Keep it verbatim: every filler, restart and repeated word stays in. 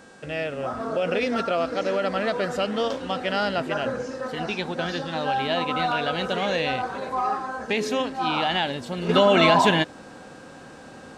Tener buen ritmo y trabajar de buena manera pensando más que nada en la final. Sentí que justamente es una dualidad que tiene el reglamento, ¿no? De peso y ganar, son dos obligaciones.